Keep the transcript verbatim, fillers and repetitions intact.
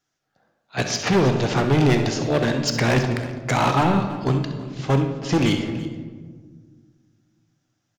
Als führende Familien des Ordens galten Gara und von Cilli.